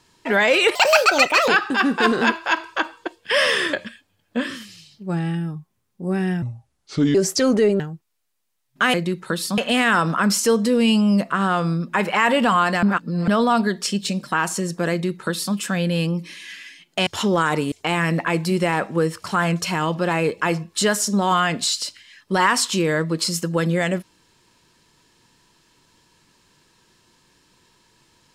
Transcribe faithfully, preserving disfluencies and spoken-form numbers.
Right? Wow. Wow. So you- you're still doing now? I do personal. I am. I'm still doing, um, I've added on, I'm no longer teaching classes, but I do personal training and Pilates. And I do that with clientele. But I, I just launched last year, which is the one year anniversary.